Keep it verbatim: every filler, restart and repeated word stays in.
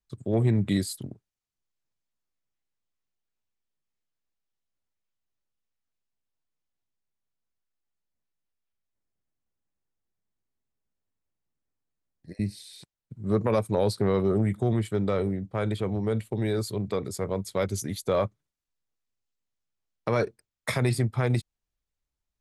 Wohin gehst du? Ich würde mal davon ausgehen, weil wäre irgendwie komisch, wenn da irgendwie ein peinlicher Moment vor mir ist und dann ist einfach ein zweites Ich da. Aber kann ich den peinlichen